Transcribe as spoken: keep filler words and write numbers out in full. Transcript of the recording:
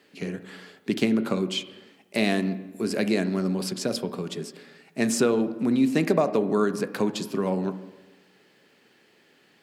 became a coach, and was, again, one of the most successful coaches. And so when you think about the words that coaches throw